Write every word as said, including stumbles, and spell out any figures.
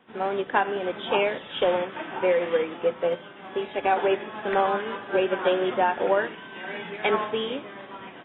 Simone, you caught me in a chair, chilling. Very rare you get this. Please check out Raven Simone, raven daily dot org. M C